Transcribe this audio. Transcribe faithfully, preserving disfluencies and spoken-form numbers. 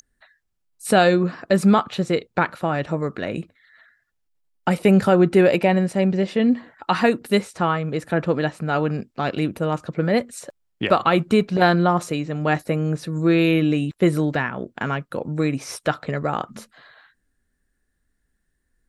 So as much as it backfired horribly, I think I would do it again in the same position. I hope this time it's kind of taught me a lesson that I wouldn't like leave it to the last couple of minutes. Yeah. But I did learn last season where things really fizzled out and I got really stuck in a rut.